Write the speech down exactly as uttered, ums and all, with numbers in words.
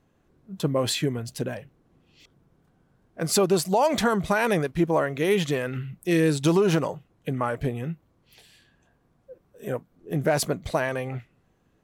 to most humans today. And so this long-term planning that people are engaged in is delusional, in my opinion. You know, investment planning,